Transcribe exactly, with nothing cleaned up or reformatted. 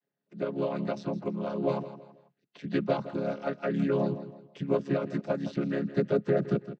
d'avoir un garçon comme Hawa. Tu débarques à, à Lyon, tu vas faire tes traditionnels tête à tête.